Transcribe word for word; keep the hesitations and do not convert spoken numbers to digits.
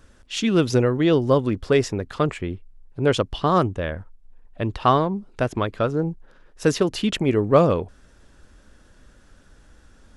She lives in a real lovely place in the country, and there's a pond there. And Tom, that's my cousin, says he'll teach me to row.